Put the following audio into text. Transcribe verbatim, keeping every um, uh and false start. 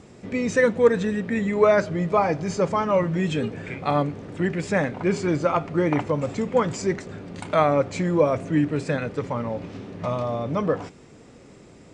Second quarter G D P U S revised. This is a final revision, um, three percent. This is upgraded from a two point six uh, to uh, three percent at the final uh, number.